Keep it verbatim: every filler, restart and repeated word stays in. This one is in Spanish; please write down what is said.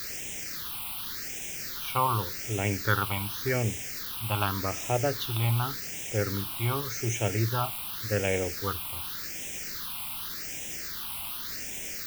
Solo la intervención de la embajada chilena permitió su salida del aeropuerto.